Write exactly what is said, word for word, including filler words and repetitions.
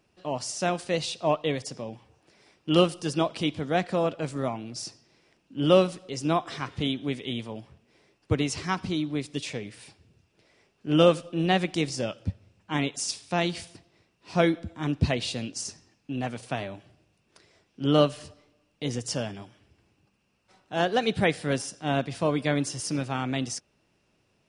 or selfish or irritable. Love does not keep a record of wrongs. Love is not happy with evil, but is happy with the truth. Love never gives up, and its faith, hope, and patience never fail. Love is eternal. Uh, let me pray for us uh, before we go into some of our main discussion.